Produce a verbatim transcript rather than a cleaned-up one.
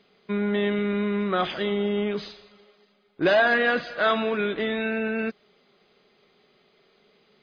من محيص لا يسأم الإنسان